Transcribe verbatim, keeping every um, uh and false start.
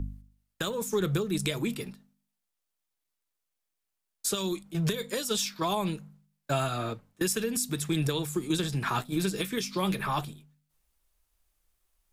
Delafruit abilities get weakened. So there is a strong uh, dissidence between Delafruit users and Haki users. If you're strong in Haki,